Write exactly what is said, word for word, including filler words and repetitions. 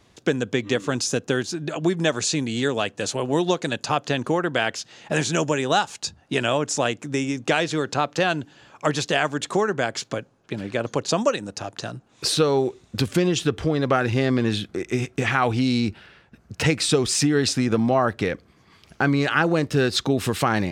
been the big difference that there's we've never seen a year like this. When we're looking at top ten quarterbacks and there's nobody left, you know, it's like the guys who are top ten are just average quarterbacks, but you know, you got to put somebody in the top ten. So to finish the point about him and his how he takes so seriously the market, I mean, I went to school for finance.